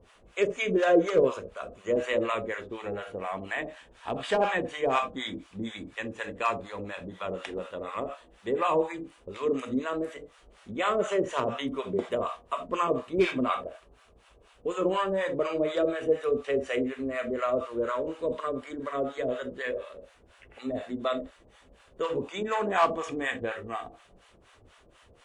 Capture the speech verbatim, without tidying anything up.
इसकी बजाय ये हो सकता था जैसे अल्लाह के रसूल अलैहि सलाम ने हबशा में थी आपकी बीवी, जिनसे निकाह की उम्मे हबीबा रज़ियल्लाहु अन्हा बेवा हो गई, हुजूर मदीना में थे, यहाँ से सहाबी को भेजा अपना वकील बनाकर। उधर उन्होंने बनु उमय्या में से जो थे सईद इब्न अबिलास वगैरह उनको अपना वकील बना दिया हज़रत उम्मे हबीबा ने। तो वकीलों ने आपस में फिर